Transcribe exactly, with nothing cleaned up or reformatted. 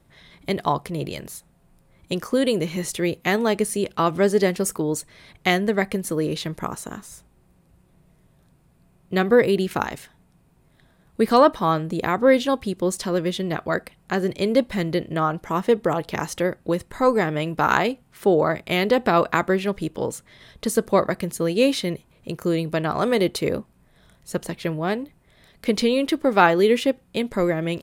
and all Canadians, including the history and legacy of residential schools and the reconciliation process. Number eighty-five. We call upon the Aboriginal Peoples Television Network as an independent non-profit broadcaster with programming by, for, and about Aboriginal peoples to support reconciliation, including but not limited to, subsection one, continuing to provide leadership in programming